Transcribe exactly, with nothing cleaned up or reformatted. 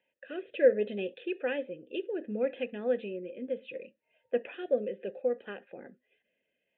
Costs to originate keep rising even with more technology in the industry. The problem is the core platform.